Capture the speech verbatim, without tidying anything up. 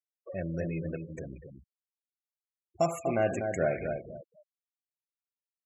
and many milk them. Puff the Magic Dragon.